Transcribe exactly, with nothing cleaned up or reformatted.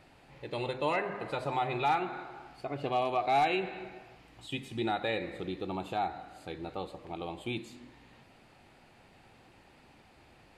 Itong return, pagsasamahin lang, saka siya bababa kay switch B natin. So dito naman siya, side na to, sa pangalawang switch.